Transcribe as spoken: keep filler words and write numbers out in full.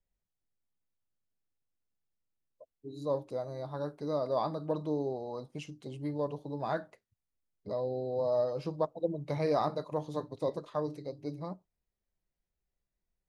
بالظبط، يعني حاجات كده. لو عندك برضو الفيش والتشبيه برضو خده معاك. لو آه، شوف بقى حاجة منتهية عندك، رخصك بطاقتك حاول تجددها.